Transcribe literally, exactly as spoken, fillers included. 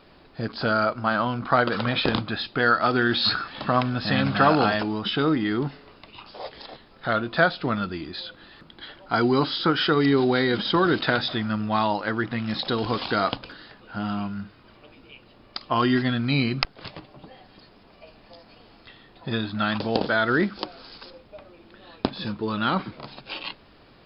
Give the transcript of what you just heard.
It's uh, my own private mission to spare others from the same and, trouble. Uh, I will show you how to test one of these. I will so show you a way of sort of testing them while everything is still hooked up. Um, all you're going to need is nine volt battery. Simple enough.